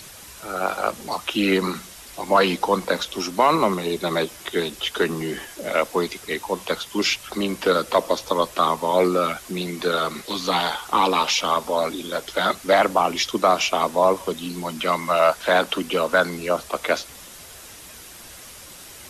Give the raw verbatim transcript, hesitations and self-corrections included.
aki a mai kontextusban, ami nem egy, egy könnyű politikai kontextus, mind tapasztalatával, mind hozzáállásával, illetve verbális tudásával, hogy így mondjam, fel tudja venni azt a